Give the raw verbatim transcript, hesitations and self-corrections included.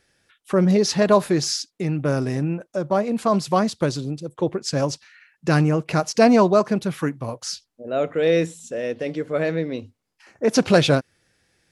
From his head office in Berlin, uh, by Infarm's Vice President of Corporate Sales, Daniel Katz. Daniel, welcome to Fruitbox. Hello, Chris. Uh, thank you for having me. It's a pleasure.